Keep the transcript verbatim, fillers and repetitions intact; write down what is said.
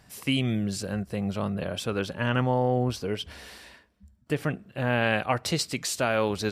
themes and things on there. So there's animals, there's different uh, artistic styles as